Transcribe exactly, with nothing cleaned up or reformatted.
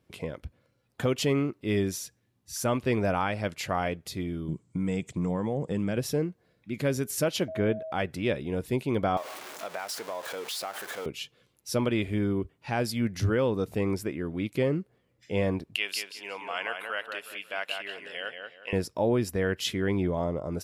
camp. Coaching is something that I have tried to make normal in medicine because it's such a good idea. You know, thinking about a basketball coach, soccer coach, somebody who has you drill the things that you're weak in and gives, gives you know, minor, minor corrective feedback, feedback here and there, and is always there cheering you on on the